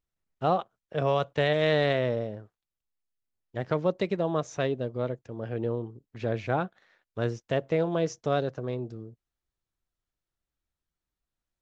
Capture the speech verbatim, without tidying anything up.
Ah, eu até. É que eu vou ter que dar uma saída agora, que tem uma reunião já já, mas até tem uma história também do.